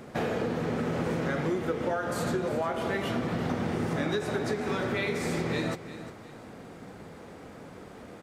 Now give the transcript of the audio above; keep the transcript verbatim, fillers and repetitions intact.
and move the parts to the watch station. In this particular case, it's